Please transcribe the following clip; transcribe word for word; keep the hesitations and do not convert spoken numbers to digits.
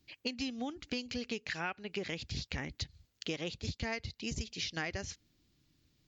In die Mundwinkel gegrabene Gerechtigkeit. Gerechtigkeit, die sich die Schneiders